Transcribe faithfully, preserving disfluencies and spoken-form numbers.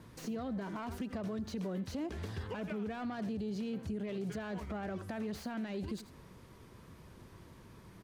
d'Àfrica Bonche Bonche, el programa dirigit i realitzat per Octavio Sana i